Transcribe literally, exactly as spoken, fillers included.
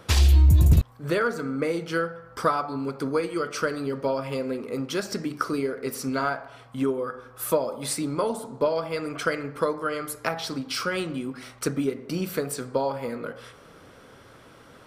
There is a major problem with the way you are training your ball handling, and just to be clear, it's not your fault. You see, most ball handling training programs actually train you to be a defensive ball handler.